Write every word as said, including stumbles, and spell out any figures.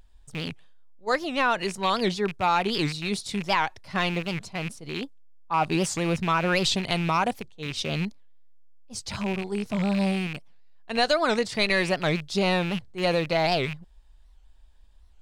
me. Working out as long as your body is used to that kind of intensity, obviously with moderation and modification, is totally fine. Another one of the trainers at my gym the other day